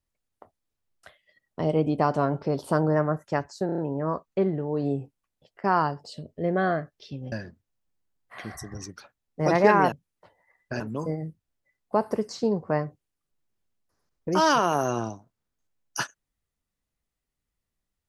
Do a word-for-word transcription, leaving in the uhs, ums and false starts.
Ha ereditato anche il sangue da maschiaccio mio e lui il calcio, le macchine, Eh, queste cose qua. le Quanti anni ragazze, hanno? quattro e cinque, capisci? Ah,